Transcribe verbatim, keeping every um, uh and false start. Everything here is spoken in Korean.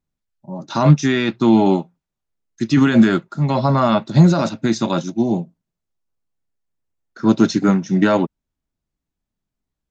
어, 다음 주에 또 뷰티 브랜드 큰 거 하나 또 행사가 잡혀 있어가지고 그것도 지금 준비하고